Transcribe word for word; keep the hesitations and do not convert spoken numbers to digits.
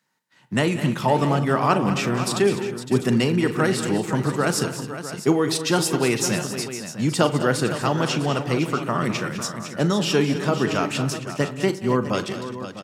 Now you can call them on your auto insurance too with the Name Your Price tool from Progressive. It works just the way it sounds. You tell Progressive how much you want to pay for car insurance, and they'll show you coverage options that fit your budget.